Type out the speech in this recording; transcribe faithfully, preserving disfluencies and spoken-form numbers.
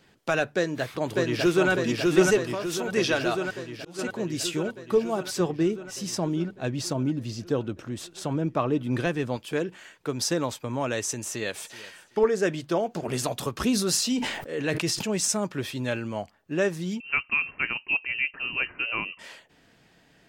Pas la peine d'attendre les Jeux Olympiques. Les Jeux Olympiques sont déjà là. Ces conditions, comment absorber six cent mille à huit cent mille visiteurs de plus, sans même parler d'une grève éventuelle comme celle en ce moment à la S N C F? Pour les habitants, pour les entreprises aussi, la question est simple finalement. La vie...